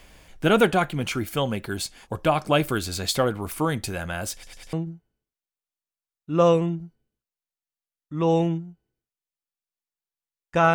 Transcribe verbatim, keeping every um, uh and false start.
that other documentary filmmakers, or doc-lifers as I started referring to them as, long, long,